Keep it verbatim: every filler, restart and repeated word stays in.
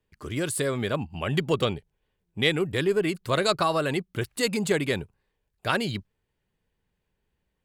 Courier సేవ మీద మండిపోతోంది. నేను డెలివరీ త్వరగా కావాలని ప్రత్యేకించి అడిగాను, కానీ ఇప్ప్